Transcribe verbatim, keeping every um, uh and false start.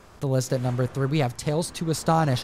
the list at number three, we have Tales to Astonish.